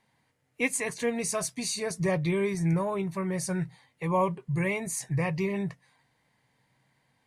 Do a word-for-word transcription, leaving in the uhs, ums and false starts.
It's extremely suspicious that there is no information about brains that didn't